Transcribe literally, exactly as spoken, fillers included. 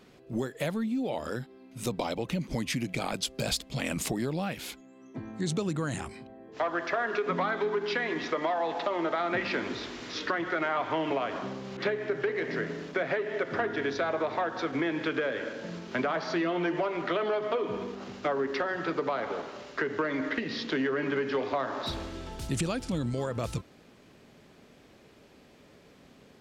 Wherever you are, the Bible can point you to God's best plan for your life. Here's Billy Graham. A return to the Bible would change the moral tone of our nations, strengthen our home life, take the bigotry, the hate, the prejudice out of the hearts of men today. And I see only one glimmer of hope. A return to the Bible could bring peace to your individual hearts. If you'd like to learn more about the